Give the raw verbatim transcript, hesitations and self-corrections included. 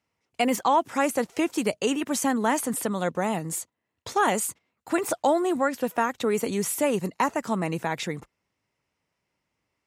And is all priced at fifty to eighty percent less than similar brands. Plus, Quince only works with factories that use safe and ethical manufacturing.